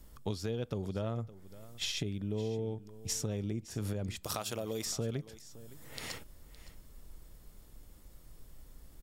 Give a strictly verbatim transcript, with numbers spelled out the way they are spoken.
עוזר את העובדה שהיא לא ישראלית והמשפחה שלה לא ישראלית?